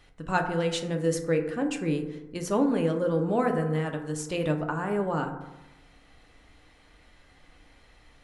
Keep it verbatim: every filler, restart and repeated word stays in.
The population of this great country is only a little more than that of the state of Iowa.